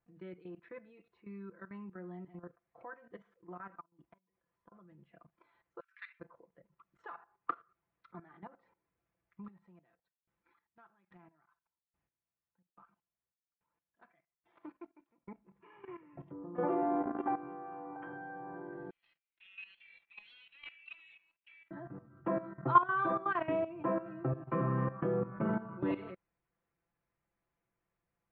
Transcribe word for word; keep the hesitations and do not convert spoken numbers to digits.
did a tribute to Irving Berlin and recorded this live on the Ed Sullivan Show. So it's kind of a cool thing. So, on that note, I'm going to sing it out. Not like Diana Ross. Like Bonnie. Okay. Always with